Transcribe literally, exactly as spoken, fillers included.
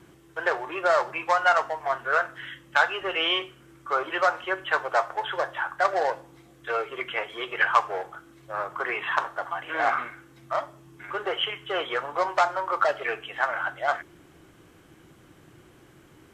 근데 우리가 우리 관나라 공무원들은 자기들이 그 일반 기업체보다 보수가 작다고 저 이렇게 얘기를 하고 어 그렇게 살았단 말이야. 음. 어? 음. 근데 실제 연금 받는 것까지를 계산을 하면